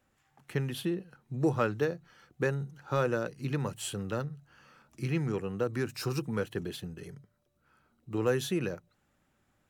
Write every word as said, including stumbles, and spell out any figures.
Kendisi bu halde ben hala ilim açısından, ilim yolunda bir çocuk mertebesindeyim. Dolayısıyla